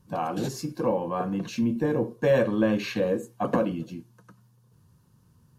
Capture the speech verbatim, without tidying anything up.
Tale si trova nel cimitero Père Lachaise a Parigi.